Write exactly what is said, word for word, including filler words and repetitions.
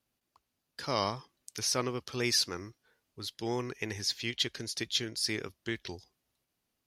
Carr, the son of a policeman, was born in his future constituency of Bootle.